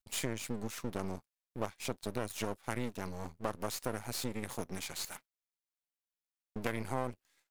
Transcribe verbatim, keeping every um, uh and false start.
چشم گشودم و وحشت زده از جا پریدم و بر بستر حصیری خود نشستم. در این حال